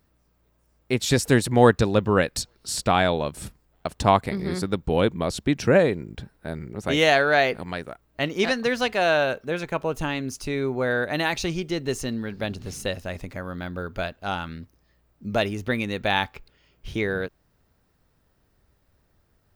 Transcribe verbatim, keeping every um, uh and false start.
it's just there's more deliberate style of of talking. Mm-hmm. So the boy must be trained, and it was like, yeah, right. Oh my god. And even uh, there's like a there's a couple of times too where, and actually he did this in Revenge of the Sith, I think I remember, but um, but he's bringing it back here.